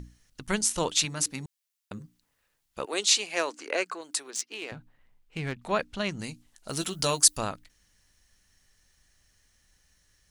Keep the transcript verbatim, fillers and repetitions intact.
The prince thought she must be him, but when she held the acorn to his ear, he heard quite plainly a little dog's bark.